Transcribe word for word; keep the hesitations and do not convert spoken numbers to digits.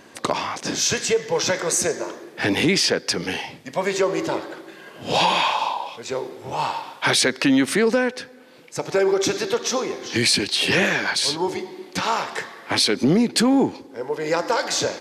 God. Życiem Bożego Syna. And he said to me. I powiedział mi tak. Wow. Powiedział, wow. I said, can you feel that? Zapytałem go, czy ty to czujesz? He said, yes. On mówi, tak. I said, me too. Ja mówię, ja także.